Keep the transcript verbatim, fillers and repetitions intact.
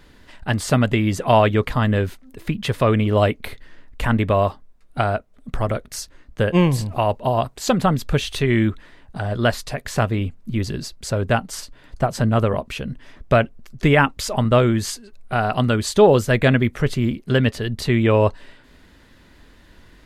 And some of these are your kind of feature phony like candy bar uh, products that mm. are, are sometimes pushed to uh, less tech savvy users. So that's that's another option. But the apps on those uh, on those stores, they're going to be pretty limited to your